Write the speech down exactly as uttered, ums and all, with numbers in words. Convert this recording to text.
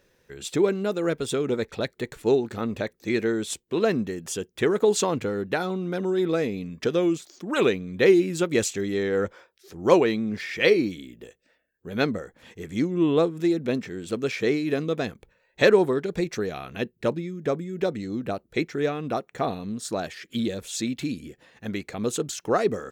to another episode of Eclectic Full Contact Theater's splendid satirical saunter down memory lane to those thrilling days of yesteryear, Throwing Shade. Remember, if you love the adventures of the Shade and the Vamp, head over to Patreon at www.patreon.com slash EFCT and become a subscriber